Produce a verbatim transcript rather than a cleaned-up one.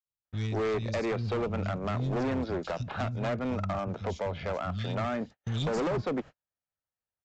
with Eddie O'Sullivan and Matt Williams. We've got Pat Nevin on the Football Show after nine, where we'll also be